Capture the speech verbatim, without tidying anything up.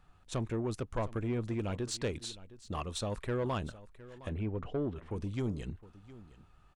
Sumter was the property of the United States, not of South Carolina, and he would hold it for the Union.